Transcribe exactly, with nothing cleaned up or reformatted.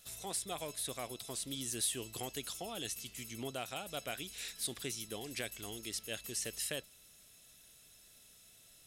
France-Maroc sera retransmise sur grand écran à l'Institut du monde arabe à Paris. Son président, Jack Lang, espère que cette fête